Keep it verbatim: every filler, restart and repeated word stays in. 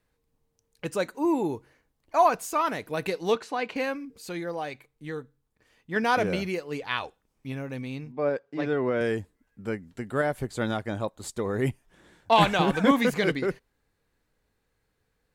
it's like, ooh, oh, it's Sonic. Like, it looks like him. So you're like, you're, you're not yeah. immediately out. You know what I mean? But like, either way, the, the graphics are not going to help the story. Oh, no, the movie's going to be...